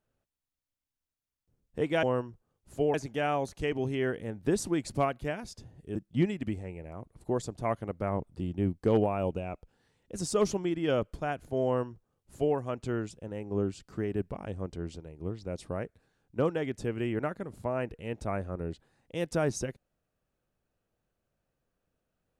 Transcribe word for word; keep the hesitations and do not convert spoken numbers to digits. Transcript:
Hey guys, for guys and gals, Cable here, and this week's podcast, it, you need to be hanging out. Of course, I'm talking about the new Go Wild app. It's a social media platform for hunters and anglers, created by hunters and anglers. That's right. No negativity. You're not going to find anti-hunters, anti-sec.